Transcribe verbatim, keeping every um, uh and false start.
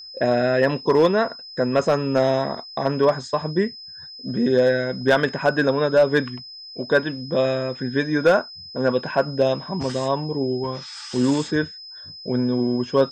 آه، ايام كورونا كان مثلا آه، عندي واحد صاحبي بي آه، بيعمل تحدي الليمونه ده فيديو، وكاتب آه، في الفيديو ده انا بتحدى محمد عمرو و- ويوسف وإنه- وشويه